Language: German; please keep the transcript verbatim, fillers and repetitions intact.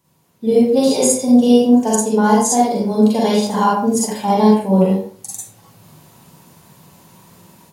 Löblich ist hingegen, dass die Mahlzeit in mundgerechte Happen zerkleinert wurde.